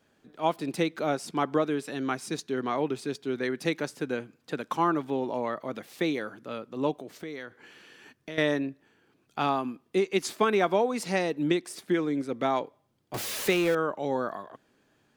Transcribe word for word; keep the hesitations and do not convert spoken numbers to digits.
often take us, my brothers and my sister, my older sister, they would take us to the to the carnival or or the fair, the, the local fair. And um, it, it's funny, I've always had mixed feelings about a fair or, or